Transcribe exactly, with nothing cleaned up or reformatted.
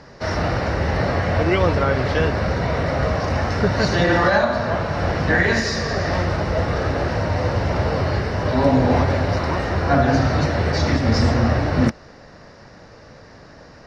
The real ones are even shit. Stand around. There he is. Oh, excuse me.